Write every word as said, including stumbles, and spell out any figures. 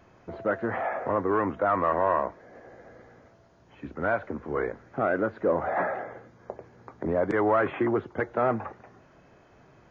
Inspector? One of the rooms down the hall. She's been asking for you. All right, let's go. Any idea why she was picked on?